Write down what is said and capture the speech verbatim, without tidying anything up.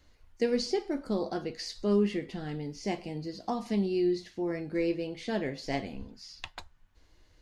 The reciprocal of exposure time in seconds is often used for engraving shutter settings.